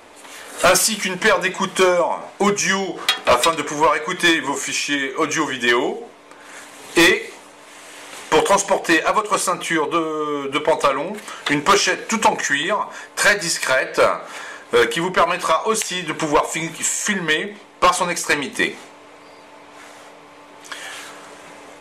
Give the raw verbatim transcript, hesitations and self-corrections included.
ainsi qu'une paire d'écouteurs audio afin de pouvoir écouter vos fichiers audio-vidéo, et pour transporter à votre ceinture de, de pantalon une pochette tout en cuir, très discrète, euh, qui vous permettra aussi de pouvoir fi filmer par son extrémité.